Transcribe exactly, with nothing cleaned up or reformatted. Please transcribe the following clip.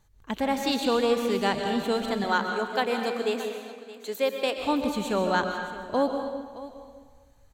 新しい症例数が減少したのはよっか連続です。ジュゼッペ・コンテ首相は